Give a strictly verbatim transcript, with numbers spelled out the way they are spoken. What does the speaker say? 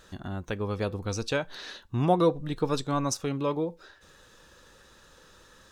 tego wywiadu w gazecie. Mogę opublikować go na swoim blogu.